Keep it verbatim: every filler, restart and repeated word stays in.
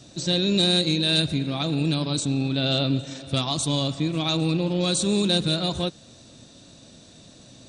أرسلنا إلى فرعون رسولا فعصى فرعون الرسول فأخذ